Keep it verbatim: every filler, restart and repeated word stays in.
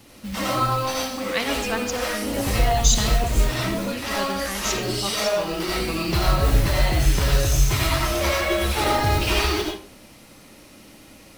Um einundzwanzig Uhr erscheint das Menü über den Einstellungen Boxraum.